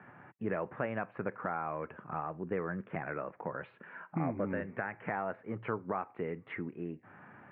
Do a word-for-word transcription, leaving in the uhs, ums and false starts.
you know, playing up to the crowd. Uh, they were in Canada, of course. Uh, mm-hmm. But then Don Callis interrupted to a